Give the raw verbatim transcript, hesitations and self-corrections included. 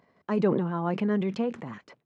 I don't know how I can undertake that.